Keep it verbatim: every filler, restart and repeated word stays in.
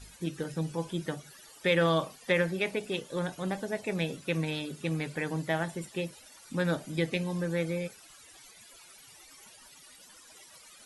un poquito. Pero, pero fíjate que una, una cosa que me, que me, que me preguntabas es que, bueno, yo tengo un bebé de